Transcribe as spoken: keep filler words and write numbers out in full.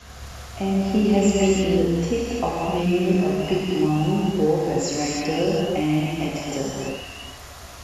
And he has been in the thick of playing a big one both as writer and editor.